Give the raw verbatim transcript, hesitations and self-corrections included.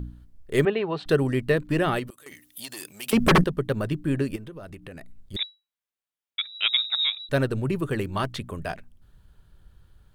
Emily oyster உள்ளிட்ட பிற ஆய்வுகள் இது மிகைப்படுத்தப்பட்ட மதிப்பீடு என்று வாதிட்டன, தனது முடிவுகளை மாற்றிக் கொண்டார்.